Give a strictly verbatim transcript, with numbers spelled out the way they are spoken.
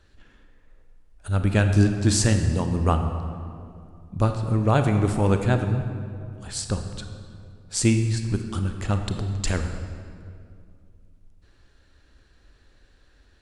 and I began to descend on the run. But arriving before the cavern, I stopped, seized with unaccountable terror.